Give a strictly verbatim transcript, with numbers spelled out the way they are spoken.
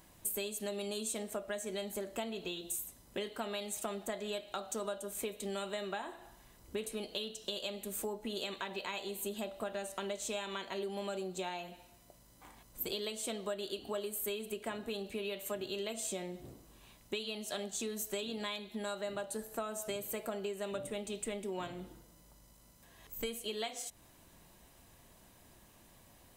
Says nomination for presidential candidates will commence from thirtieth October to fifth November between eight A M to four P M at the I E C headquarters under Chairman Ali Momorin Jai. The election body equally says the campaign period for the election begins on Tuesday, ninth November to Thursday, second December twenty twenty-one. This election